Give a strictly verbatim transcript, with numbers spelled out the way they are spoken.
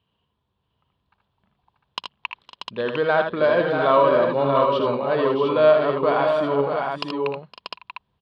Ɖevi la kple edzilawo le mɔ me tsom eye wolé eƒe asiwo.